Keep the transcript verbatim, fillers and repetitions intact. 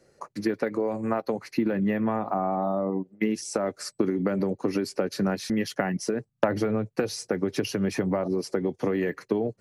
gdzie tego na tą chwilę nie ma, a miejscach, z których będą korzystać nasi mieszkańcy. Także no, też z tego cieszymy się bardzo, z tego projektu.